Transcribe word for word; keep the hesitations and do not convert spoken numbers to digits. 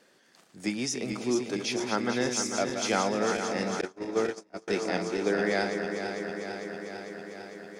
These include the Chahamanis of Jalor and the rulers of the Ambularia.